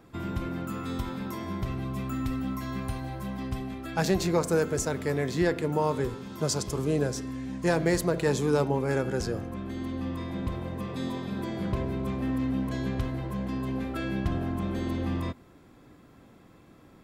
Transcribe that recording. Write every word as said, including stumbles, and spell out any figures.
A gente gosta de pensar que a energia que move nossas turbinas é a mesma que ajuda a mover o Brasil.